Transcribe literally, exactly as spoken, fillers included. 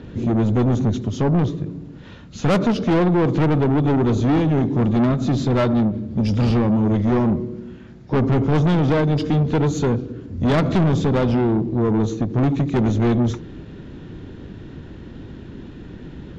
i bezbednosnih sposobnosti, strateški odgovor treba da bude u razvijanju i koordinaciji saradnje među državama u regionu, koje prepoznaju zajedničke interese i aktivno sarađuju u oblasti politike, bezbednosti